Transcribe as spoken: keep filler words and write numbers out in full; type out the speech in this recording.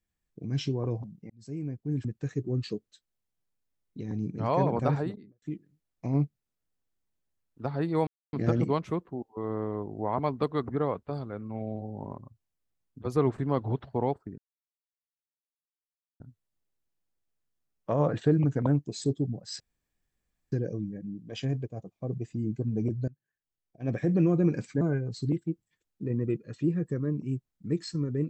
وماشي وراهم، يعني زي ما يكون الفيلم متاخد وان شوت. يعني اه، الكلام، ما انت ده عارف، ما حقيقي. في. اه. ده حقيقي، هو متاخد يعني وان شوت و... وعمل ضجة كبيرة وقتها، لأنه بذلوا فيه مجهود خرافي. اه الفيلم كمان قصته مؤثره قوي، يعني المشاهد بتاعت الحرب فيه جامده جدا. انا بحب النوع ده من الافلام يا صديقي، لان بيبقى فيها كمان ايه، ميكس ما بين